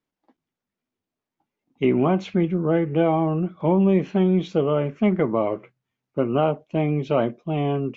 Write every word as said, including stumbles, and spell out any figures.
He wants me to write down only things that I think about, but not things I plan